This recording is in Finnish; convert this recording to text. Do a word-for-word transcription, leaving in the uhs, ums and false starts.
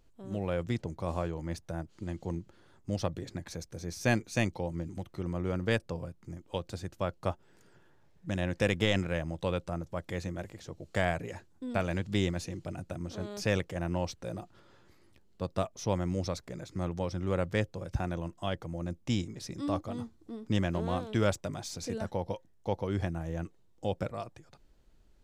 mm. mulla ei ole vitunkaan hajua mistään niin kuin musabisneksestä, siis sen, sen koommin, mutta kyllä mä lyön vetoa, että niin, oot sä sit vaikka, menee nyt eri genreen, mutta otetaan nyt vaikka esimerkiksi joku Kääriä, mm. tälleen nyt viimeisimpänä tämmöisen mm. selkeänä nosteena tota, Suomen musaskenessä. Mä voisin lyödä vetoa, että hänellä on aikamoinen tiimi siinä mm, takana, mm, mm, nimenomaan mm. työstämässä kyllä. sitä koko, koko yhden äijän operaatiota.